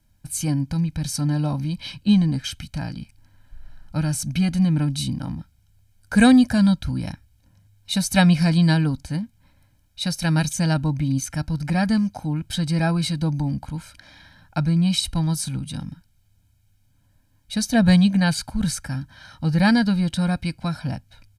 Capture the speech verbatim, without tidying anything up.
pacjentom i personelowi innych szpitali oraz biednym rodzinom. Kronika notuje: siostra Michalina Luty, siostra Marcela Bobińska pod gradem kul przedzierały się do bunkrów, aby nieść pomoc ludziom. Siostra Benigna Skórska od rana do wieczora piekła chleb.